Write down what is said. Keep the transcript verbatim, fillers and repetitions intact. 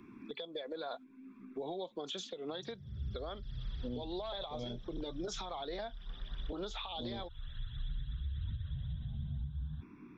اللي كان بيعملها وهو في مانشستر يونايتد، تمام؟ والله العظيم كنا بنسهر عليها ونصحى عليها